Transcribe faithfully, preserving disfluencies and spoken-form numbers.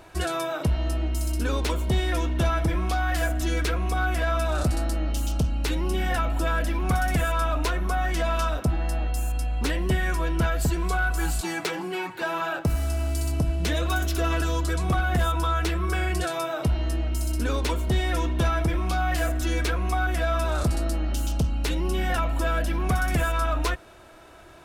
Да, любовь неутомимая в тебе моя. Ты необходимая, мой моя. Мне невыносимо без тебя никак. Девочка любимая, мани меня. Любовь неутомимая в тебе моя. Ты необходимая.